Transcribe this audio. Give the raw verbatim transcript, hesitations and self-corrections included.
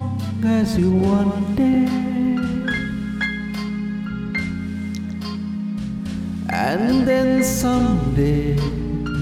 as you wanted, and then someday